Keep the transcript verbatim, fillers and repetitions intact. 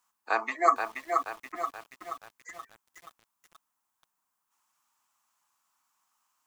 Ben biliyorum, ben biliyorum, ben biliyorum, ben biliyorum, ben biliyorum.